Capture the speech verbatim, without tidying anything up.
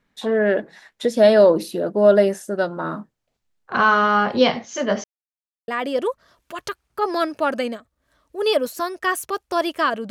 是之前有学过类似的吗？啊，yeah，是的。खेलाडीहरू पटक्क मन पर्दैन। उनीहरू शङ्कास्पद तरिकाहरू